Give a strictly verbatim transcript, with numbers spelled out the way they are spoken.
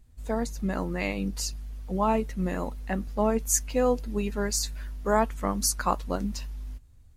First mill named White Mill employed skilled weavers brought from Scotland.